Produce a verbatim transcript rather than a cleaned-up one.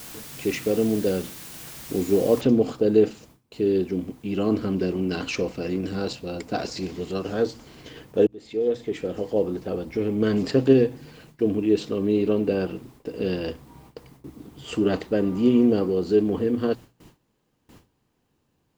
کشورمون در موضوعات مختلف که ایران هم در اون نقش آفرین هست و تأثیرگذار هست، برای بسیاری از کشورها قابل توجه. منطق جمهوری اسلامی ایران در صورتبندی این مواضع مهم هست.